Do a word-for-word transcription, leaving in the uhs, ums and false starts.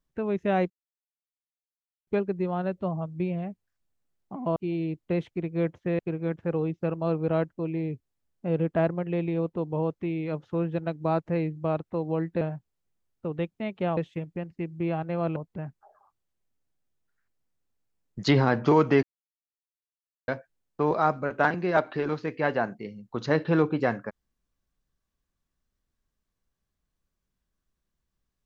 तो वैसे आईपीएल के दीवाने तो हम भी हैं। और कि टेस्ट क्रिकेट से क्रिकेट से रोहित शर्मा और विराट कोहली रिटायरमेंट ले लिए, हो तो बहुत ही अफसोसजनक बात है। इस बार तो वर्ल्ड है, तो देखते हैं क्या चैंपियनशिप भी आने वाला होता है। जी हाँ, जो देख। तो आप बताएंगे, आप खेलों से क्या जानते हैं? कुछ है खेलों की जानकारी?